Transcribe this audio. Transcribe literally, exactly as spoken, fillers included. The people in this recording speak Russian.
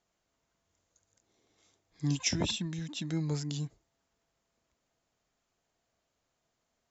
ничего себе у тебя мозги